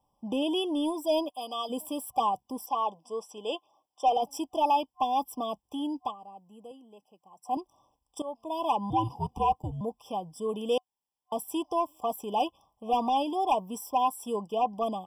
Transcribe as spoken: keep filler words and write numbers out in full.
daily news end एनालिसिसका Tushar जोशीले चलचित्रलाई पाँचमा तीन तारा दिँदै लेखेका छन्, चोपडा र मल्होत्राको मुख्य जोडीले हसीतो फसीलाई रमाइलो र विश्वासयोग्य बना